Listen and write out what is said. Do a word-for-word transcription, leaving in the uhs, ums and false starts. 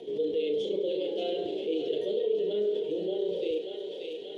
donde nosotros podemos estar interactuando con los demás de un modo eh,